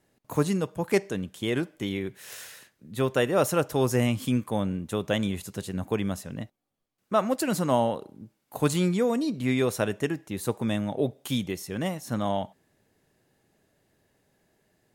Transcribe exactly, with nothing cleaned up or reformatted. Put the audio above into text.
個人のポケットに消えるっていう状態では、それは当然貧困状態にいる人たちで残りますよね。まあもちろんその個人用に流用されてるっていう側面は大きいですよね。その